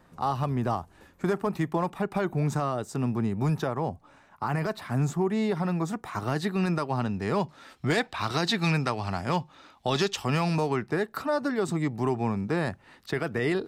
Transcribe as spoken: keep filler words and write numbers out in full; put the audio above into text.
아합니다. 휴대폰 뒷번호 팔팔공사 쓰는 분이 문자로 아내가 잔소리하는 것을 바가지 긁는다고 하는데요. 왜 바가지 긁는다고 하나요? 어제 저녁 먹을 때 큰아들 녀석이 물어보는데 제가 내일